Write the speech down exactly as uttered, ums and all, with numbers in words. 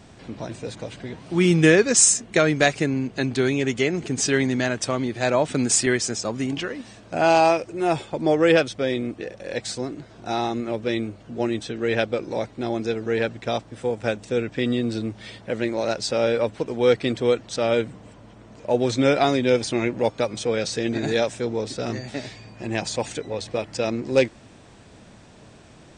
from playing first-class cricket. Were you nervous going back and, and doing it again, considering the amount of time you've had off and the seriousness of the injury? Uh, no, my rehab's been excellent. Um, I've been wanting to rehab it like no one's ever rehabbed a calf before. I've had third opinions and everything like that, so I've put the work into it. So I was ner- only nervous when I rocked up and saw how sandy the outfield was um, and how soft it was. But um, leg